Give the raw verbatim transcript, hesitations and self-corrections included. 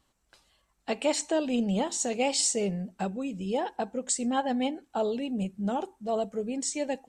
Aquesta línia segueix sent avui dia aproximadament el límit nord de la província de Queensland.